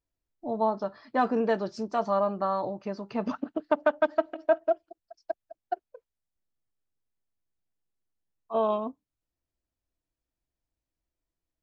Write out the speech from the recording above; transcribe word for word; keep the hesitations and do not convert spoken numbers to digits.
어, 맞아. 야, 근데 너 진짜 잘한다. 어, 계속 해봐. 어.